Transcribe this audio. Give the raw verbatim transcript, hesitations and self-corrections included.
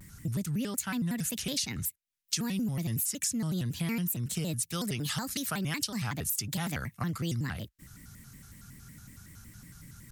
with real-time notifications. Join more than six million parents and kids building healthy financial habits together on Greenlight.